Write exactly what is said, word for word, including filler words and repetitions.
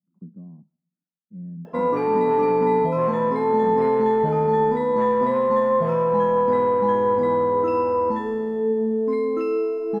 click off. And